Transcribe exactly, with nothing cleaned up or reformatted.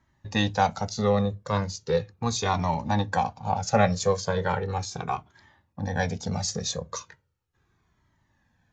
ていた活動に関して、もしあの何かあさらに詳細がありましたら、お願いできますでしょうか。